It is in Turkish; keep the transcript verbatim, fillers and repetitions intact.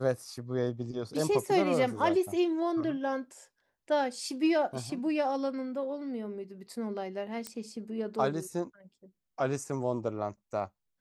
Evet, Shibuya'yı biliyorsun. Bir En şey popüler söyleyeceğim. orası Alice zaten. in Hı hı. Wonderland'da Shibuya, Hı hı. Shibuya alanında olmuyor muydu bütün olaylar? Her şey Shibuya'da oluyordu Alice'in sanki. Alice in Wonderland'da.